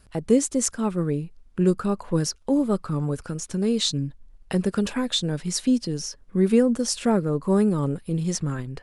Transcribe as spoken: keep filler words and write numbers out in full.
At this discovery, Lecoq was overcome with consternation, and the contraction of his features revealed the struggle going on in his mind.